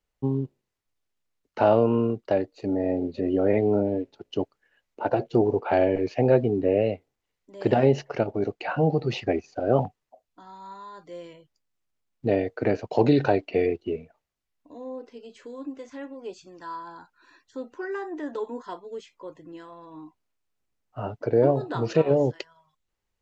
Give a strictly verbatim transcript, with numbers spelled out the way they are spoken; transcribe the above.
음, 다음 달쯤에 이제 여행을 저쪽 바다 쪽으로 갈 생각인데, 네. 그다인스크라고 이렇게 항구 도시가 있어요. 아, 네. 네, 그래서 거길 갈 계획이에요. 어, 되게 좋은 데 살고 계신다. 저 폴란드 너무 가보고 싶거든요. 아, 한 그래요? 번도 안 오세요. 가봤어요.